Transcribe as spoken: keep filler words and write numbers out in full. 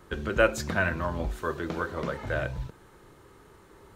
But that's kind of normal for a big workout like that.